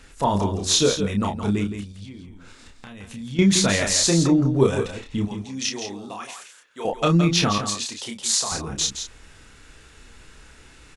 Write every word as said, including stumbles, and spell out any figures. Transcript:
Father will certainly not believe you. And if you say a single word, you will lose your life. Your only chance is to keep silent.